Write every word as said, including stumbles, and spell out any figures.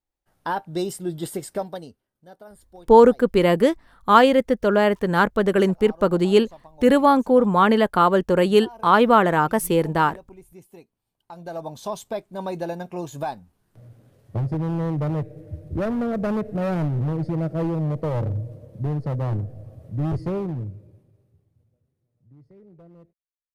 போருக்கு பிறகு ஆயிரத்து தொள்ளாயிரத்து நாற்பதுகளின் பிற்பகுதியில் திருவாங்கூர் மாநில காவல்துறையில் ஆய்வாளராக சேர்ந்தார்.